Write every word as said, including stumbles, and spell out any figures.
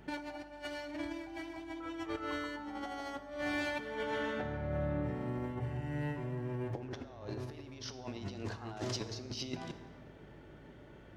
我们知道菲利比书我们已经看了几个星期。